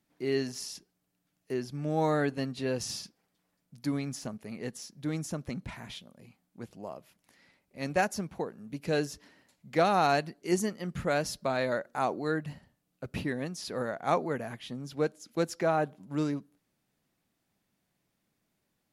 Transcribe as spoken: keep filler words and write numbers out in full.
is is more than just doing something. It's doing something passionately with love. And that's important because God isn't impressed by our outward appearance or our outward actions. What's what's God really